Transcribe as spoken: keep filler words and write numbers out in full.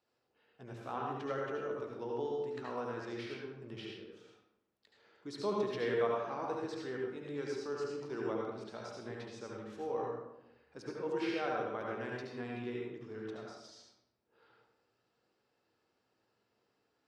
and the founding director of the Global Decolonization Initiative. We spoke to Jay about how the history of India's first nuclear weapons test in nineteen seventy-four has been overshadowed by their nineteen ninety-eight nuclear tests.